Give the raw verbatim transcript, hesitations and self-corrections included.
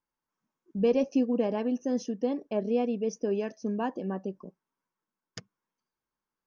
Bere figura erabiltzen zuten herriari beste oihartzun bat emateko.